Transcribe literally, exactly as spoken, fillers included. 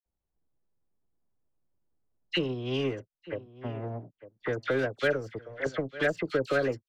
Sí, este, mm, yo estoy de acuerdo, es un clásico de toda la